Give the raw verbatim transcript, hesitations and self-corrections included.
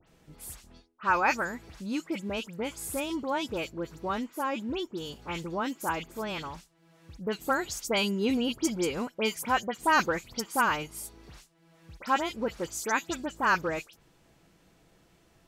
However, you could make this same blanket with one side minky and one side flannel. The first thing you need to do is cut the fabric to size. Cut it with the stretch of the fabric